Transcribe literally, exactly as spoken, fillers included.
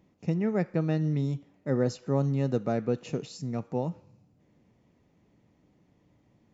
can you recommend me a restaurant near The Bible Church Singapore